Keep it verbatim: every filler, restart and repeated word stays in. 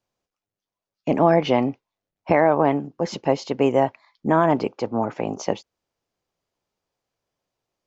In origin, heroin was supposed to be the non-addictive morphine substance.